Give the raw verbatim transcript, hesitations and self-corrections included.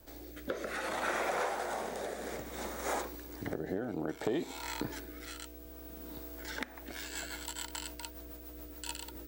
Over here and repeat.